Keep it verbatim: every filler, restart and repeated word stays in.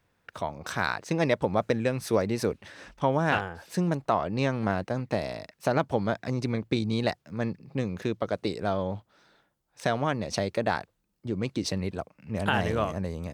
ของขาดซึ่งอันเนี้ยผมว่าเป็นเรื่องซวยที่สุดเพราะว่าซึ่งมันต่อเนื่องมาตั้งแต่สำหรับผมอ่ะจริงๆมันปีนี้แหละมันหนึ่งคือปกติเราแซลมอนเนี่ยใช้กระดาษอยู่ไม่กี่ชนิดหรอกเนื้อในอะไรอย่างเงี้ย